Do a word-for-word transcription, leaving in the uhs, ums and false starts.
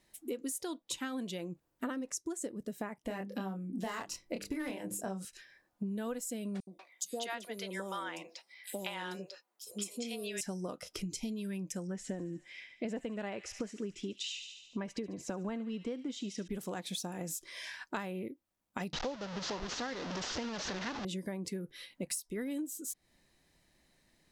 it was still challenging. And I'm explicit with the fact that um, that experience of noticing judgment in your mind and continuing to look, continuing to listen is a thing that I explicitly teach my students. So when we did the She's So Beautiful exercise, I I told them before we started, this thing that's going to happen is you're going to experience